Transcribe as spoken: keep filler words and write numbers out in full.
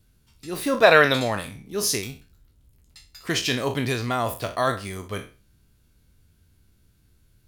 You'll feel better in the morning. You'll see. Christian opened his mouth to argue, but